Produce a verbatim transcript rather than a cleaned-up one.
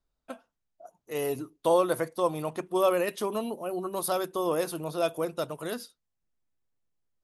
eh, todo el efecto dominó que pudo haber hecho. Uno, no- uno no sabe todo eso y no se da cuenta, ¿no crees?